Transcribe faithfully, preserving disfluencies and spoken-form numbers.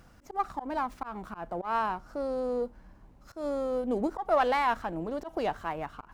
ใช่ว่าเขาไม่รับฟังค่ะแต่ว่าคือคือหนูเพิ่งเข้าไปวันแรกค่ะหนูไม่รู้จะคุยกับใครอะค่ะ